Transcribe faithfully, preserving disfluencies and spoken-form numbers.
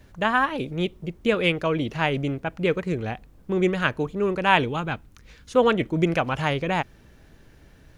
ได้นิดนิดเดียวเองเกาหลีไทยบินแป๊บเดียวก็ถึงแล้วมึงบินไปหากูที่นู่นก็ได้หรือว่าแบบช่วงวันหยุดกูบินกลับมาไทยก็ได้